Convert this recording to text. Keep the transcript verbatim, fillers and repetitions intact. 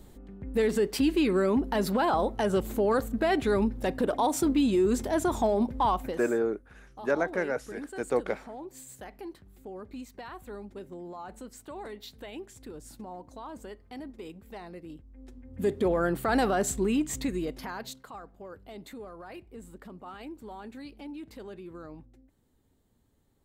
There's a T V room as well as a fourth bedroom that could also be used as a home office. Tele... Ya la cagaste, te toca. To the home's second four-piece bathroom with lots of storage thanks to a small closet and a big vanity. The door in front of us leads to the attached carport, and to our right is the combined laundry and utility room.